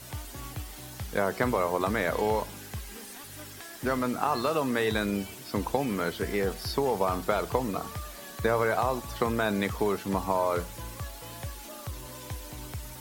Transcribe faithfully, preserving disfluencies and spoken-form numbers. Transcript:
Jag kan bara hålla med. Och ja, men alla de mejlen som kommer så är så varmt välkomna. Det har varit allt från människor som har